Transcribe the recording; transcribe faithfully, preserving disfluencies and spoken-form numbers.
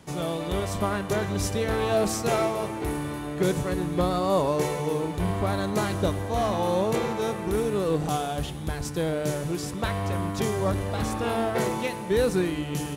So Louis Feinberg, Mysterioso, good friend and Mo, quite unlike the foe, the brutal harsh master who smacked him to work faster, get busy.